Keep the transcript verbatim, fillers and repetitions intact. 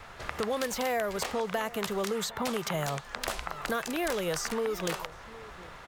The woman's hair was pulled back into a loose ponytail, not nearly as smoothly